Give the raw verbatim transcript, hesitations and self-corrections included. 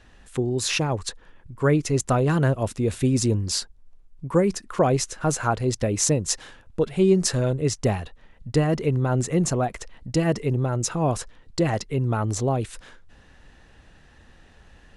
Fools shout, "Great is Diana of the Ephesians." Great Christ has had his day since, but he in turn is dead. Dead in man's intellect, dead in man's heart, dead in man's life.